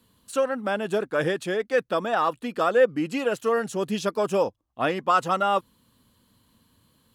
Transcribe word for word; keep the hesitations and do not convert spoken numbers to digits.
Restaurant manager કહે છે કે, તમે આવતીકાલે બીજી રેસ્ટોરન્ટ શોધી શકો છો. અહીં પાછા ન આવ.